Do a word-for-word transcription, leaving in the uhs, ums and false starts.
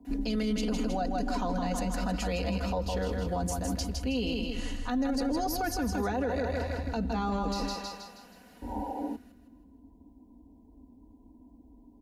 image of what the colonizing country and culture wants them to be. And there's all sorts of rhetoric about